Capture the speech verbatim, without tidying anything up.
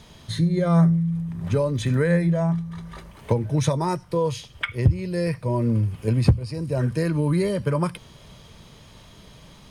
Cia, John Silveira, con Cusa Matos, ediles, con el vicepresidente Antel Bouvier, pero más que